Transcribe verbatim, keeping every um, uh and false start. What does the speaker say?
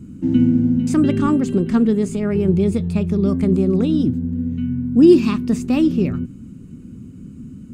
Some of the congressmen come to this area and visit, take a look, and then leave. We have to stay here.